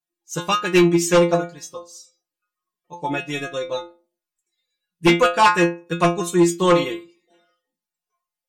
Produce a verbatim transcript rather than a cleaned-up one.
să facă din Biserica lui Hristos o comedie de doi bani. Din păcate, pe parcursul istoriei,